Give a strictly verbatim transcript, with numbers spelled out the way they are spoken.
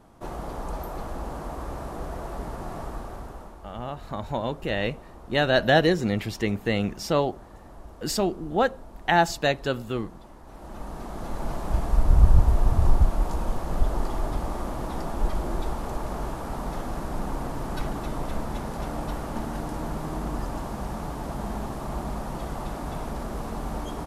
Oh, okay. Yeah, that that is an interesting thing. So, so what aspect of the...